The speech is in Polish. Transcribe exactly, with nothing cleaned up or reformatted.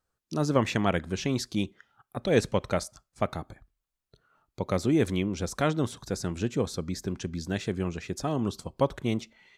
Nazywam się Marek Wyszyński, a to jest podcast Fuck Upy. Pokazuję w nim, że z każdym sukcesem w życiu osobistym czy biznesie wiąże się całe mnóstwo potknięć